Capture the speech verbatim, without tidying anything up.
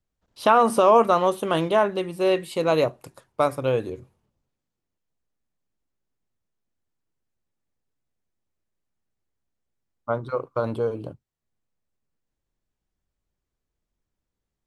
Şansa oradan Osimhen geldi, bize bir şeyler yaptık. Ben sana öyle diyorum. Bence bence öyle.